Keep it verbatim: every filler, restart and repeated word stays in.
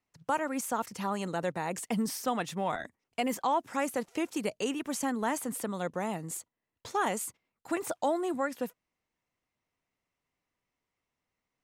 buttery soft Italian leather bags, and so much more. And is all priced at fifty to eighty percent less than similar brands. Plus, Quince only works with